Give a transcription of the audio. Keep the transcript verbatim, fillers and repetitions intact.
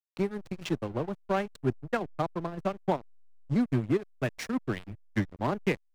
guarantees you the lowest price with no compromise on quality. You do you. Let True Green do your lawn care.